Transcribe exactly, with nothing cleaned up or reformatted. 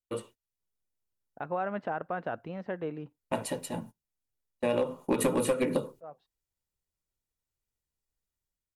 अखबार में चार पांच आती हैं सर डेली। अच्छा अच्छा, चलो पूछो पूछो फिर तो। तो आप